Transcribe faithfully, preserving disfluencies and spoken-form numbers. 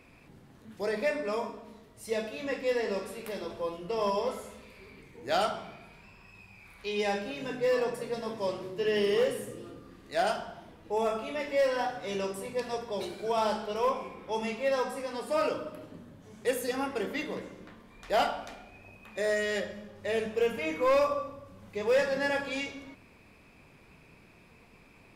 Por ejemplo, si aquí me queda el oxígeno con dos, ¿ya? Y aquí me queda el oxígeno con tres, ¿ya? O aquí me queda el oxígeno con cuatro, o me queda oxígeno solo. Eso se llaman prefijos, ¿ya? Eh, el prefijo que voy a tener aquí